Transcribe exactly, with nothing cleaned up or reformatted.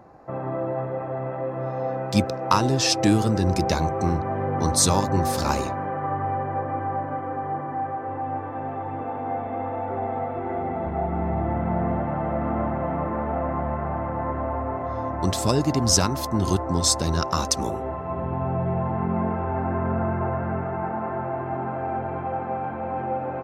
Gib alle störenden Gedanken und Sorgen frei. Und folge dem sanften Rhythmus deiner Atmung.